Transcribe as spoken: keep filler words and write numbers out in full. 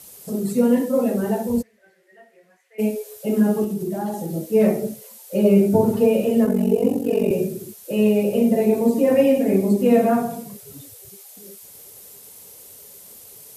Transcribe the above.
soluciona el problema de la concentración de la tierra esté en una política de acceso a tierra. Eh, porque en la medida en que eh, entreguemos tierra y entreguemos tierra